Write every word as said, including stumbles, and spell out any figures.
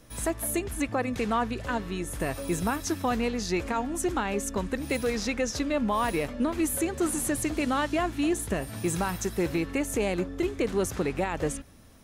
setecentos e quarenta e nove reais à vista. Smartphone L G K onze mais com trinta e dois gigas de memória, novecentos e sessenta e nove reais à vista. Smart T V T C L trinta e duas polegadas,